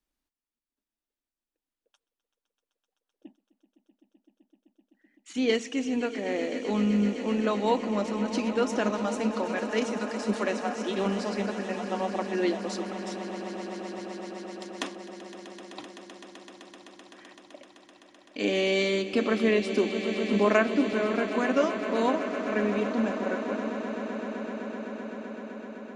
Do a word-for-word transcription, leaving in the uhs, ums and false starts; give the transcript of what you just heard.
Sí, es que siento que un, un lobo, como son más chiquitos, tarda más en comerte y siento que sufres más. Y un oso siento que te mata más rápido y ya no sufres. Eh, ¿Qué prefieres tú? ¿Borrar tu peor recuerdo o revivir tu mejor recuerdo?